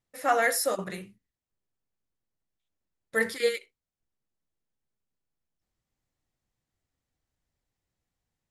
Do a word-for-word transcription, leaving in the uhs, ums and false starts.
falar sobre, porque